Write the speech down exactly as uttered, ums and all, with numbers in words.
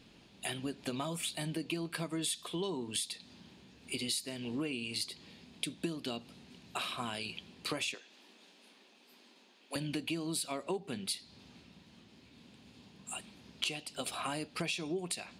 and with the mouth and the gill covers closed, it is then raised to build up a high pressure. When the gills are opened, a jet of high pressure water